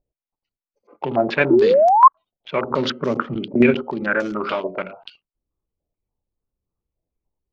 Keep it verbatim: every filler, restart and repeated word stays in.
Comencem bé. Sort que els pròxims dies cuinarem nosaltres.